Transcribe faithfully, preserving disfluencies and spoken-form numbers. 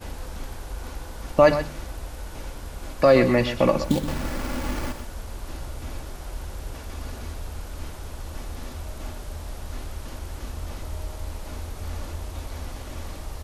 طيب. طيب ماشي خلاص.